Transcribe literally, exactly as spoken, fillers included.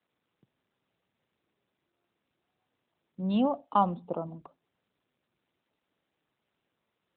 Нил Армстронг.